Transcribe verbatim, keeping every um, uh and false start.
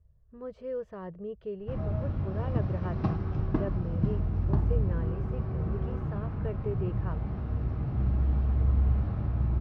मुझे उस आदमी के लिए बहुत बुरा लग रहा था जब मैंने उसे नाले से गंदगी साफ करते देखा।